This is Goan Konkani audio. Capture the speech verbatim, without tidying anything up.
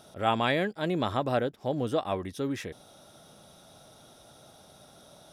रामायण आनी महाभारत हो म्हजो आवडीचो विशय.